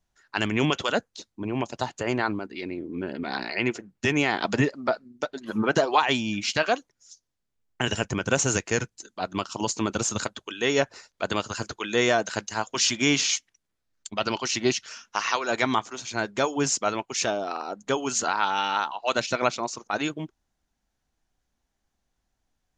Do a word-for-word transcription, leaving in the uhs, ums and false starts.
انا من يوم ما اتولدت، من يوم ما فتحت عيني على المد... يعني م... م- عيني في الدنيا بدأ... ب... ب... لما بدأ وعي يشتغل، انا دخلت مدرسه، ذاكرت، بعد ما خلصت مدرسه دخلت كليه، بعد ما دخلت كليه دخلت هخش جيش، بعد ما اخش جيش هحاول اجمع فلوس عشان اتجوز، بعد ما اخش اتجوز ه- هقعد اشتغل عشان اصرف عليهم.